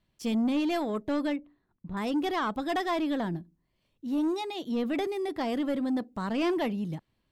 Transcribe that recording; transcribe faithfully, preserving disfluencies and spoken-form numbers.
ചെന്നൈയിലെ ഓട്ടോകൾ ഭയങ്കര അപകടകാരികളാണ്. എങ്ങനെ എവിടെ നിന്ന് കയറി വരുമെന്ന് പറയാൻ കഴിയില്ല.